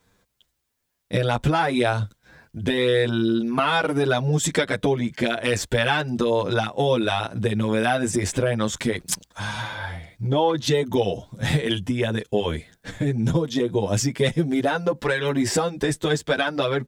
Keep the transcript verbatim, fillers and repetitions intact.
en la playa del mar de la música católica, esperando la ola de novedades y estrenos que ay, no llegó el día de hoy. No llegó. Así que mirando por el horizonte, estoy esperando a ver